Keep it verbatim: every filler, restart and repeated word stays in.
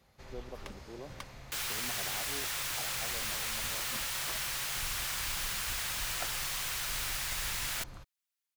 خبرة في البطولة، وهم هيلعبوا على حاجة من أول مرة.